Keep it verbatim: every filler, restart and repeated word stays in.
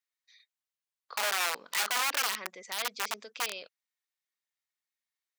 Como algo más relajante, ¿sabes? Yo siento que